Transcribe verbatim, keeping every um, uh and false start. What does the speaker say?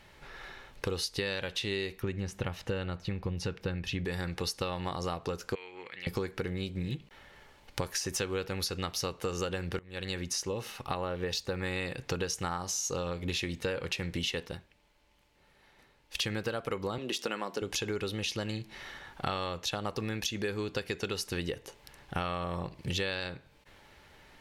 Prostě radši klidně stravte nad tím konceptem, příběhem, postavama a zápletkou několik prvních dní. Pak sice budete muset napsat za den průměrně víc slov, ale věřte mi, to jde s nás, když víte, o čem píšete. V čem je teda problém, když to nemáte dopředu rozmyšlený? Třeba na tom mém příběhu tak je to dost vidět. Že